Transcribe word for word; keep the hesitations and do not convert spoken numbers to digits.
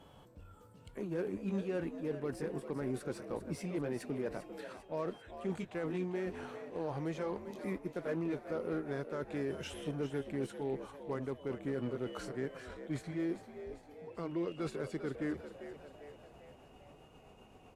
इन ear earbuds है उसको मैं यूज़ कर सकता हूँ, इसीलिए मैंने इसको लिया था। और क्योंकि ट्रैवलिंग में हमेशा इतना टाइम नहीं लगता रहता कि सुंदर करके इसको वाइंड अप करके अंदर रख सके, तो इसलिए हम लोग जस्ट ऐसे करके